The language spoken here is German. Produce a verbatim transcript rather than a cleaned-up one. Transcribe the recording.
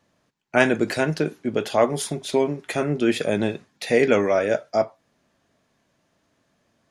Eine bekannte Übertragungsfunktion kann durch eine Taylor-Reihe ab